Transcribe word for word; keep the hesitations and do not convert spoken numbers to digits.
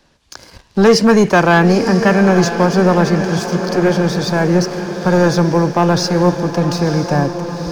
L'eix mediterrani encara no disposa de les infraestructures necessàries per a desenvolupar la seua potencialitat.